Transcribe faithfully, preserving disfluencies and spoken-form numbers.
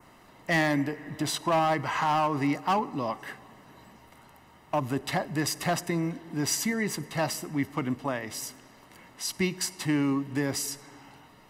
and describe how the outlook of the te this testing, this series of tests that we've put in place speaks to this